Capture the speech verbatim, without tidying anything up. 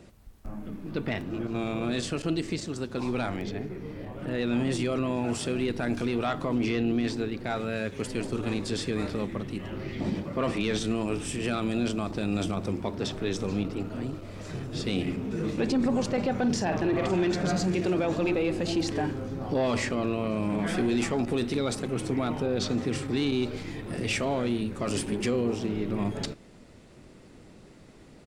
Depèn, no, són difícils de calibrar més, eh? A més, jo no ho sabria tant calibrar com gent més dedicada a qüestions d'organització dintre del partit. Però, en fi, es, no, generalment es noten, es noten poc després del míting, oi? Sí. Per exemple, vostè què ha pensat en aquests moments que s'ha sentit una veu que li deia feixista? Oh, això no... O sigui, vull dir, això en política l'està acostumat a sentir-s'ho dir, això i coses pitjors i no...